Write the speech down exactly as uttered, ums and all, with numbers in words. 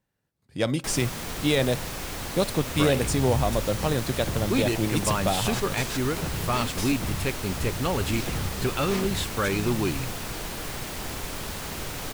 Ja miksi pienet, jotkut pienet sivuhahmot on paljon tykättävämpiä kuin itse päähahmot. Super accurate and fast weed detecting technology to only spray the weed.